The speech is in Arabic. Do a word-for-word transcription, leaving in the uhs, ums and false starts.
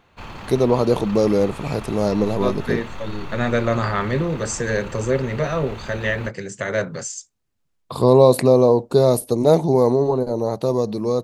كده الواحد ياخد باله يعني في الحاجات اللي هو هيعملها خلاص بعد زي كده. الفل، انا ده اللي انا هعمله، بس انتظرني بقى وخلي عندك الاستعداد بس. خلاص، لا لا اوكي، هستناك. وعموما يعني هتابع دلوقتي